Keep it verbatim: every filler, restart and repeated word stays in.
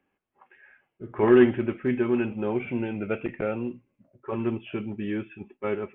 According to the predominant notion in the Vatican, condoms shouldn't be used in spite of